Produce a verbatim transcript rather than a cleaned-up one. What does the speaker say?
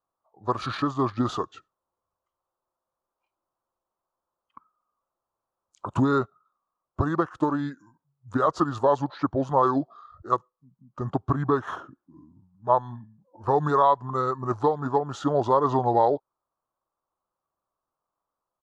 versos šestnásť desať. A tu je príbeh, ktorý viacerí z vás určite poznajú. Ja tento príbeh mám veľmi rád, mne, mne veľmi, veľmi silno zarezonoval.